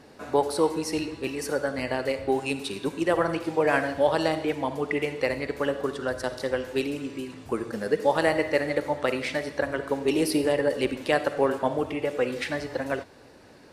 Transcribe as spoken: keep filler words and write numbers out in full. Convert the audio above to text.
Box ഓഫീസിൽ വലിയ ശ്രദ്ധ നേടാതെ പോവുകയും ചെയ്തു. ഇതവിടെ നിൽക്കുമ്പോഴാണ് മോഹൻലാലിന്റെയും മമ്മൂട്ടിയുടെയും തെരഞ്ഞെടുപ്പുകളെ കുറിച്ചുള്ള ചർച്ചകൾ വലിയ രീതിയിൽ കൊഴുക്കുന്നത്. മോഹൻലാലിന്റെ തെരഞ്ഞെടുപ്പും പരീക്ഷണ ചിത്രങ്ങൾക്കും വലിയ സ്വീകാര്യത ലഭിക്കാത്തപ്പോൾ മമ്മൂട്ടിയുടെ പരീക്ഷണ ചിത്രങ്ങൾ